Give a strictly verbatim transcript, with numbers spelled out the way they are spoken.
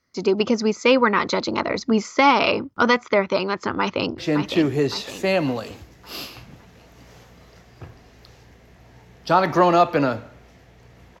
to do, because we say we're not judging others. We say, oh, that's their thing. That's not my thing. My into thing, his family. John had grown up in a